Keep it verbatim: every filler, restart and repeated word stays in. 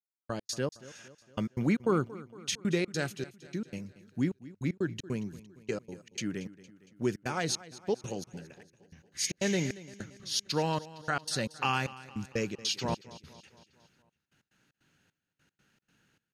still. Um, we were two days after the shooting. We we were doing video shooting with guys with bullet holes in their neck, standing there, strong crowd saying, "I am Vegas strong."